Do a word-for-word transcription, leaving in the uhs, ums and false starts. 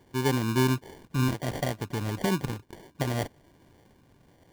Viven en Bull, una casa que tiene el centro.